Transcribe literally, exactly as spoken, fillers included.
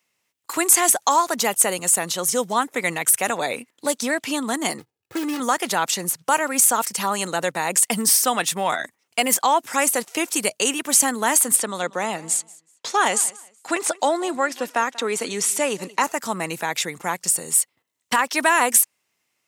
Quince has all the jet-setting essentials you'll want for your next getaway, like European linen, premium luggage options, buttery soft Italian leather bags, and so much more. And is all priced at fifty to eighty percent less than similar brands. Plus, Quince only works with factories that use safe and ethical manufacturing practices. Pack your bags